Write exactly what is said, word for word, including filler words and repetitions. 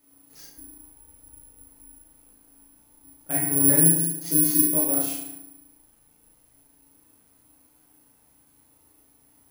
Einen Moment sind sie überrascht.